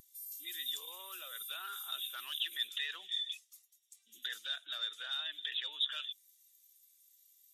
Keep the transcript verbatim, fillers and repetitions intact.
Mire, yo la verdad hasta anoche me entero, verdad, la verdad empecé a buscar